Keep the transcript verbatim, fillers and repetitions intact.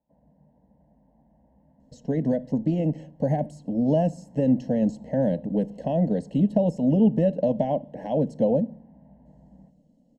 Trade rep for being perhaps less than transparent with Congress. Can you tell us a little bit about how it's going?